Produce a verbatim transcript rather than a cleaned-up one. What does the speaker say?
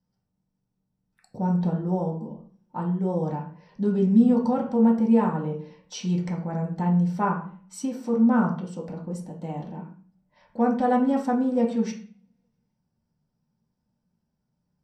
Quanto al luogo, allora, dove il mio corpo materiale, circa quarant'anni fa, si è formato sopra questa terra, quanto alla mia famiglia che ho